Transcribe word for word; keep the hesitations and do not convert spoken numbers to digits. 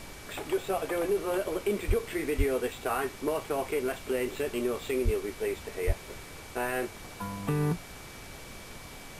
Just sort of do another little introductory video this time. More talking, less playing, certainly no singing, you'll be pleased to hear. Um,